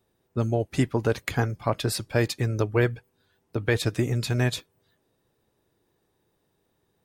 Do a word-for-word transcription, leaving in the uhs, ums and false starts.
The more people that can participate in the web, the better the internet.